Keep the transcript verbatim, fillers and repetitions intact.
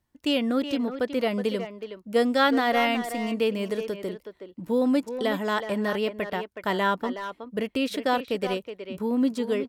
ആയിരത്തിഎണ്ണൂറ്റിമുപ്പത്തിരണ്ടിലും ഗംഗാ നാരായൺ സിങ്ങിന്റെ നേതൃത്വത്തിൽ ഭൂമിജ് ലഹള എന്നറിയപ്പെട്ട കലാപം ബ്രിട്ടീഷുകാർക്കെതിരെ ഭൂമിജുകൾ